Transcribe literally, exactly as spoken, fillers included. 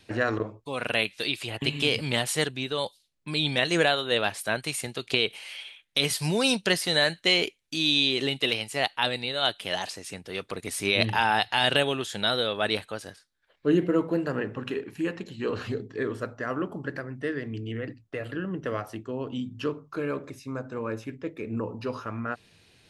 Ya lo. Correcto. Y fíjate que me ha servido y me ha librado de bastante y siento que es muy impresionante y la inteligencia ha venido a quedarse, siento yo, porque sí, Sí. ha, ha revolucionado varias cosas. Oye, pero cuéntame, porque fíjate que yo, yo te- o sea, te hablo completamente de mi nivel terriblemente básico y yo creo que sí me atrevo a decirte que no, yo jamás.